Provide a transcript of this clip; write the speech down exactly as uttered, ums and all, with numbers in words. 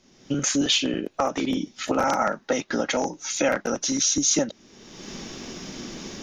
因斯是奥地利福拉尔贝格州费尔德基希县的